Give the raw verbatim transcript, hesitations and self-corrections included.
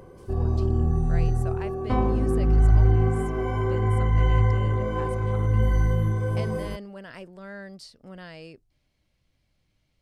fourteen, right? So I've been, music has always been something I did as a hobby. And then when I learned, when I